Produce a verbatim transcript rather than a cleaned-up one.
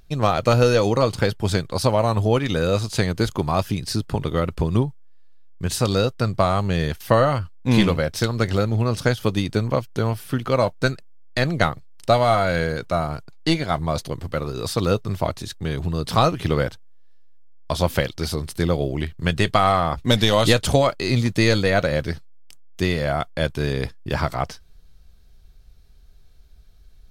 en vej, der havde jeg otteoghalvtreds procent, og så var der en hurtig lader, og så tænkte jeg, det er sgu meget fint tidspunkt at gøre det på nu. Men så lavede den bare med fyrre mm. kilowatt, selvom den kan lade med et hundrede og halvtreds, fordi den var, den var fyldt godt op. Den anden gang, der var øh, der ikke ret meget strøm på batteriet, og så lavede den faktisk med et hundrede og tredive kilowatt. Og så faldt det sådan stille og roligt. Men det er bare... Men det er også... Jeg tror egentlig, det jeg lærte af det, det er, at øh, jeg har ret.